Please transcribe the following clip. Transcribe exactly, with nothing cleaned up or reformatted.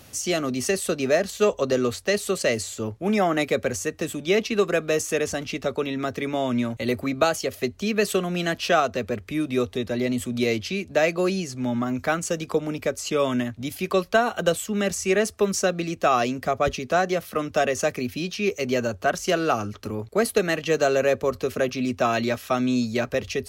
siano di sesso diverso o dello stesso sesso, unione che per sette su dieci dovrebbe essere sancita con il matrimonio e le cui basi affettive sono minacciate per più di otto italiani su dieci da egoismo, mancanza di comunicazione, difficoltà ad assumersi responsabilità, incapacità di affrontare sacrifici e di adattarsi all'altro. Questo emerge dal report Fragile Italia, famiglia, percezione